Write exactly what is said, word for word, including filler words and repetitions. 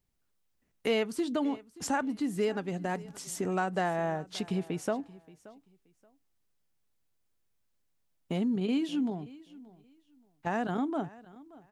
É, vocês dão, sabe dizer, na verdade, se lá da Tique Refeição? É mesmo? Caramba!